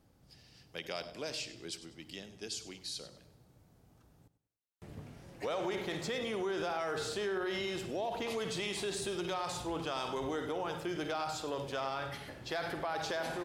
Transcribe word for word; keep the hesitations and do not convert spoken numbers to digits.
May God bless you as we begin this week's sermon. Well, we continue with our series, Walking with Jesus through the Gospel of John, where we're going through the Gospel of John, chapter by chapter.